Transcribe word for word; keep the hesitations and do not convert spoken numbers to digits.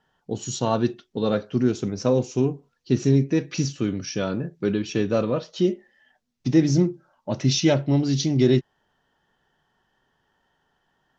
O su sabit olarak duruyorsa mesela o su kesinlikle pis suymuş yani. Böyle bir şeyler var ki bir de bizim ateşi yakmamız için gerek